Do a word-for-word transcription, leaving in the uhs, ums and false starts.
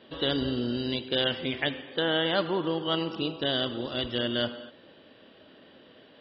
النكاح حتى يبلغ الكتاب أجله